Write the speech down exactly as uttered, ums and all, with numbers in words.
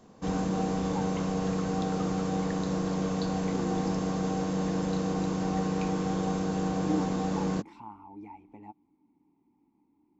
ข่าวใหญ่ไปแล้ว